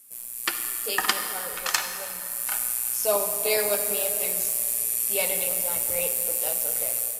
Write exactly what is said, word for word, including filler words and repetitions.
taking apart or something. So bear with me if there's, the editing's not great, but that's okay.